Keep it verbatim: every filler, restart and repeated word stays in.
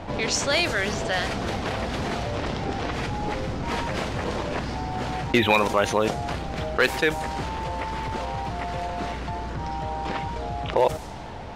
You're slavers then. He's one of my slaves. Right, Tim? Hello?